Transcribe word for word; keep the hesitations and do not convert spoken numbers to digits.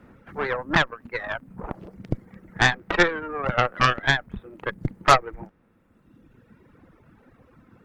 we'll never get, and two uh, are absent that probably won't